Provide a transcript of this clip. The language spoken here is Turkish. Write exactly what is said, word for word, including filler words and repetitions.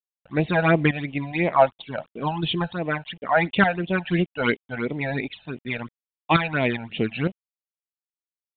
Mesela belirginliği artıyor. Onun dışı mesela ben çünkü aynı iki ayda bir tane çocuk görüyorum. Yani ikisi diyelim aynı ailenin çocuğu.